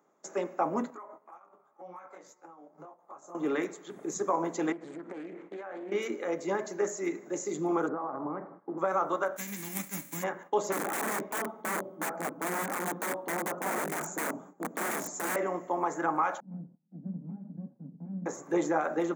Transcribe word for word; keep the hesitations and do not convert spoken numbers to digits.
tempo está muito preocupado com a questão da ocupação de leitos, principalmente leitos de U T I, e aí, é, diante desse, desses números alarmantes, o governador determinou uma campanha, ou seja, aumentar o tom da campanha, aumentar o tom da comunicação, um tom sério, um tom mais dramático, desde, a, desde o